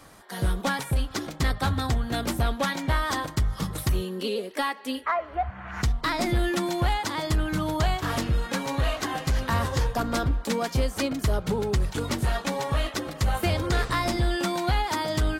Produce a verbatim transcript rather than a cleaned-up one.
Kalambwasi na kama una msambwanda usiingie kati. Aluluwe aluluwe aluluwe ah, kama mtu wachezi mzabue tumzabue tumzabue. Sema aluluwe aluluwe